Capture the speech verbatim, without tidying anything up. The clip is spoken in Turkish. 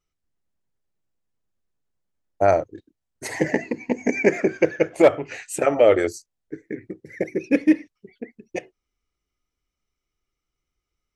Ha. Tamam. Sen bağırıyorsun.